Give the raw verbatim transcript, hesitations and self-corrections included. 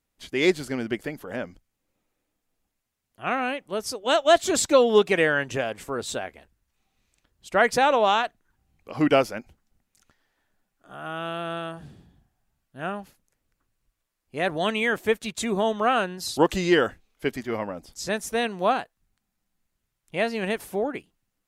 The age is going to be the big thing for him. All right, let's let, let's just go look at Aaron Judge for a second. Strikes out a lot. Who doesn't? Uh, no. He had one year, fifty-two home runs. Rookie year, fifty-two home runs. Since then, what? He hasn't even hit forty.